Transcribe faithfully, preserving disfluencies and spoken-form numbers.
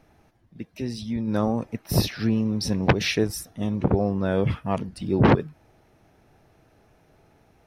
Because you know its dreams and wishes and will know how to deal with